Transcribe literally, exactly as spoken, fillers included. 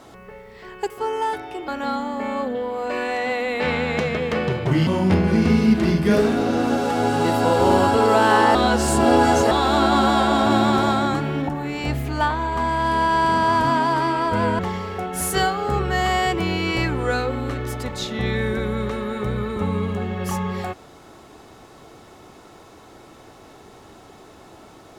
at verlakken man away. We only begun before the rising sun. We fly so many roads to choose.